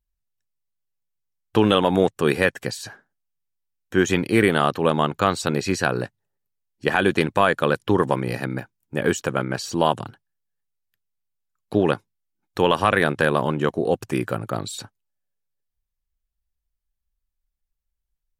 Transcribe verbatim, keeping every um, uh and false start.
Tunnelma muuttui hetkessä. Pyysin Irinaa tulemaan kanssani sisälle ja hälytin paikalle turvamiehemme ja ystävämme Slavan. Kuule, tuolla harjanteella on joku optiikan kanssa.